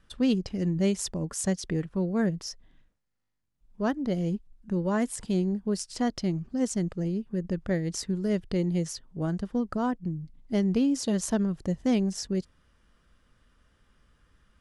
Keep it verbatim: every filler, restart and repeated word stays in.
sweet, and they spoke such beautiful words. One day, the wise king was chatting pleasantly with the birds who lived in his wonderful garden, and these are some of the things which